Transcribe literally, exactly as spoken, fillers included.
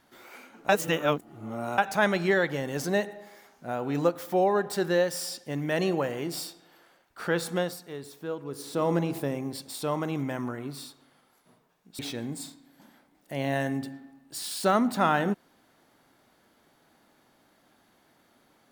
That's the, uh, that time of year again, isn't it? Uh, we look forward to this in many ways. Christmas is filled with so many things, so many memories, and sometimes